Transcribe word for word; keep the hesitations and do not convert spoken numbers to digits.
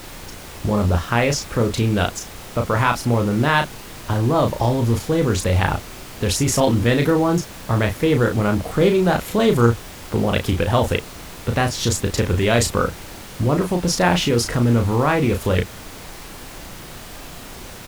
One of the highest protein nuts. But perhaps more than that, I love all of the flavors they have. Their sea salt and vinegar ones are my favorite when I'm craving that flavor but want to keep it healthy. But that's just the tip of the iceberg. Wonderful pistachios come in a variety of flavors.